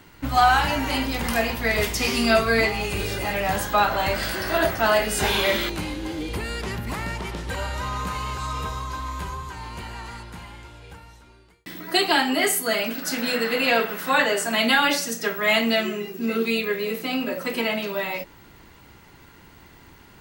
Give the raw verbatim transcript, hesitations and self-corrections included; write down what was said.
Vlog, and thank you everybody for taking over the, I don't know, spotlight while I just sit here. Click on this link to view the video before this, and I know it's just a random movie review thing, but click it anyway.